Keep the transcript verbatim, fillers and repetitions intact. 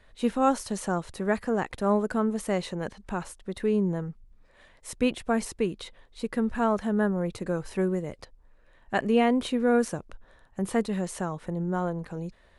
She forced herself to recollect all the conversation that had passed between them. Speech by speech, she compelled her memory to go through with it. At the end she rose up, and said to herself in a melancholy